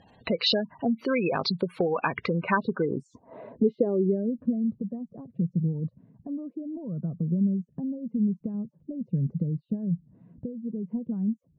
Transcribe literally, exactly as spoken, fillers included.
picture, and three out of the four acting categories. Michelle Yeoh claimed the Best Actress award, and we'll hear more about the winners and those who missed out later in today's show. Those are today's headlines.